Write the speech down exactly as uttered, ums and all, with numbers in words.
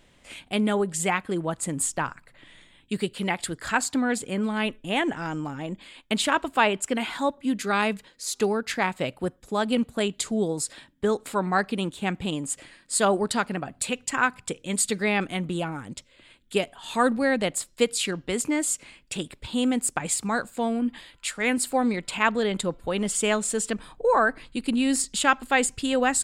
and know exactly what's in stock. You could connect with customers inline and online, and Shopify, it's going to help you drive store traffic with plug-and-play tools built for marketing campaigns. So we're talking about TikTok to Instagram and beyond. Get hardware that fits your business, take payments by smartphone, transform your tablet into a point-of-sale system, or you can use Shopify's P O S